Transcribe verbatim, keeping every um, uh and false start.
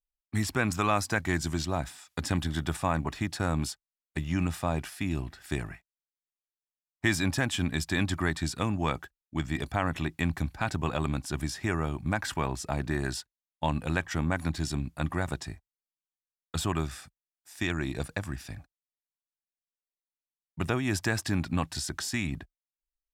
He spends the last decades of his life attempting to define what he terms a unified field theory. His intention is to integrate his own work with the apparently incompatible elements of his hero Maxwell's ideas on electromagnetism and gravity, a sort of theory of everything. But though he is destined not to succeed,